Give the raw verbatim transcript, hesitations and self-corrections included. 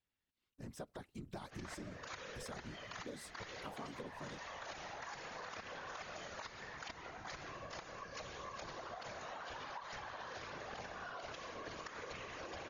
En sa tak inta isi. Sabi, dus afhankelijk van het.